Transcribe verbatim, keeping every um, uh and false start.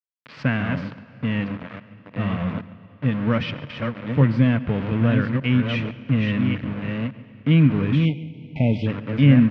sound in um, in Russian. For example, the letter H in English has an N